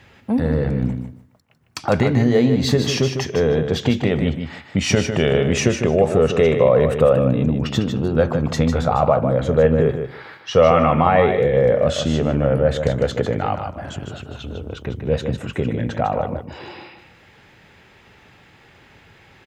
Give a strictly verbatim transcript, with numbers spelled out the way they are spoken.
Mm. Øhm, og den havde jeg egentlig selv søgt. Øh, der skete det, at vi, vi, søgte, vi søgte ordførerskaber, og efter en, en uges tid, ved, hvad kunne vi tænke os at arbejde med? Og så valgte Søren og mig øh, og sige, jamen, hvad, skal, hvad skal den arbejde med? Hvad skal, hvad skal de forskellige mennesker arbejde med?